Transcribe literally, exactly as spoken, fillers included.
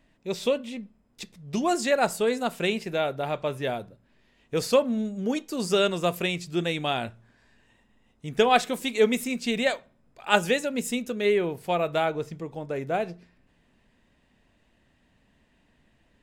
Eu sou de, tipo, duas gerações na frente da, da rapaziada. Eu sou muitos anos à frente do Neymar. Então acho que eu, fico, eu me sentiria... Às vezes eu me sinto meio fora d'água, assim, por conta da idade.